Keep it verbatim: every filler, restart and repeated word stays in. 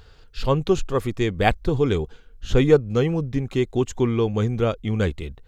সন্তোষ ট্রফিতে ব্যর্থ হলেও সৈয়দ নঈমুদ্দিনকে কোচ করল মহিন্দ্রা ইউনাইটেড